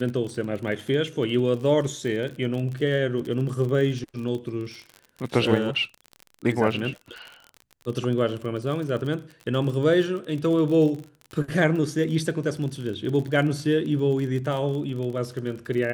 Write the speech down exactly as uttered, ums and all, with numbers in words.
inventou o C mais mais fez foi, eu adoro C, eu não quero, eu não me revejo noutros... Outras uh, línguas. Linguagens. Outras linguagens de programação, exatamente. Eu não me revejo, então eu vou pegar no C, e isto acontece muitas vezes, eu vou pegar no C e vou editá-lo e vou basicamente criar